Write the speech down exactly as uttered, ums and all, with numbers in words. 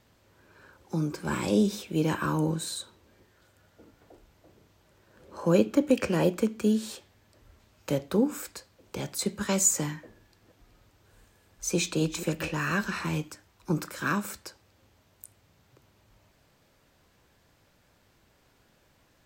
und weich wieder aus. Heute begleitet dich der Duft der Zypresse. Sie steht für Klarheit und Kraft.